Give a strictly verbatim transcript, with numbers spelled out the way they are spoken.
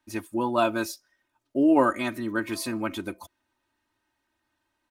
if Will Levis or Anthony Richardson went to the